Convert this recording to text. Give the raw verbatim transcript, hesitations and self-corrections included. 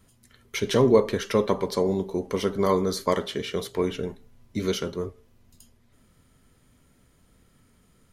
Przeciągła pieszczota pocałunku, pożegnalne zwarcie się spojrzeń. I wyszedłem.